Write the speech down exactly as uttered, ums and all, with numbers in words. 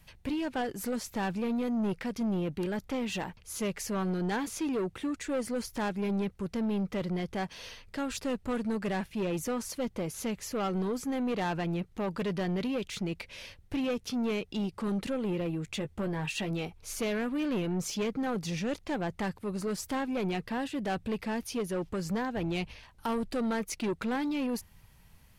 Prijava zlostavljanja nikad nije bila teža. Seksualno nasilje uključuje zlostavljanje putem interneta, kao što je pornografija iz osvete, seksualno uznemiravanje, pogrdan rječnik, prijetnje i kontrolirajuće ponašanje. Sarah Williams, jedna od žrtava takvog zlostavljanja, kaže da aplikacije za upoznavanje automatski uklanjaju